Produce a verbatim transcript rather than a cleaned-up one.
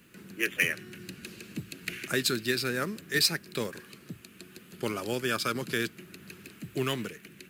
Yes, I am. Ha dicho Yes, I am. Es actor. Por la voz ya sabemos que es un hombre.